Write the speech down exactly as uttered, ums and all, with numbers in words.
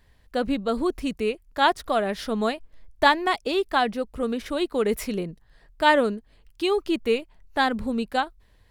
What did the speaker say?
কভি বহু থিতে কাজ করার সময় তান্না এই কার্যক্রমে সই করেছিলেন, কারণ 'কিঁউকি'তে তাঁর ভূমিকা।